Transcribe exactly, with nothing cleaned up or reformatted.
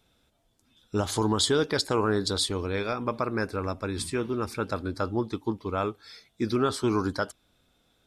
La formació d'aquesta organització grega va permetre l'aparició d'una fraternitat multicultural i d'una sororitat.